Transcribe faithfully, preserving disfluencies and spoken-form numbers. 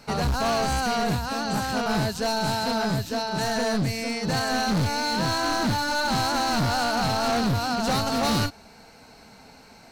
أخرج نمیدم جان